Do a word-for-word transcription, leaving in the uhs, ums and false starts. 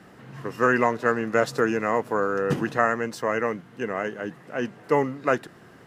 a very long-term investor, you know, for retirement. So I don't, you know, I, I, I don't like to